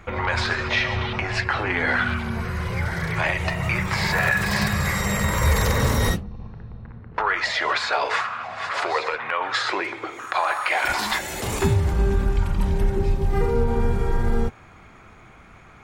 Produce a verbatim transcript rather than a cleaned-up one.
The message is clear, and it says, brace yourself for the No Sleep Podcast.